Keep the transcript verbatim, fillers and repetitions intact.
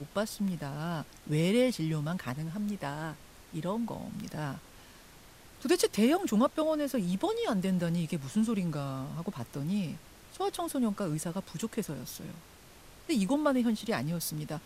못 받습니다. 외래 진료만 가능합니다. 이런 겁니다. 도대체 대형 종합병원에서 입원이 안 된다니 이게 무슨 소린가 하고 봤더니 소아청소년과 의사가 부족해서였어요. 근데 이것만의 현실이 아니었습니다.